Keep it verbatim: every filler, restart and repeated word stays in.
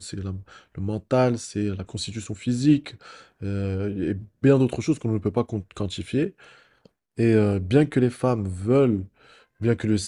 c'est la- le mental, c'est la constitution physique, euh, et bien d'autres choses qu'on ne peut pas quant- quantifier. Et euh, bien que les femmes veulent, bien que le